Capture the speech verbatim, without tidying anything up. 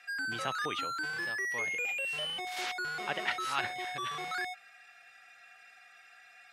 ミサっぽいでしょ。ミサっぽい。あれあ